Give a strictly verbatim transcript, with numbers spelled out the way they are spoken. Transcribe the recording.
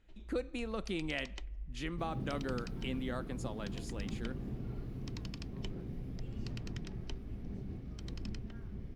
could be looking at Jim Bob Duggar in the Arkansas legislature.